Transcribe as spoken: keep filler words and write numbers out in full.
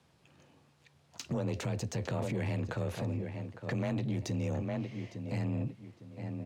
when they tried to take off your handcuff and commanded you to kneel, and and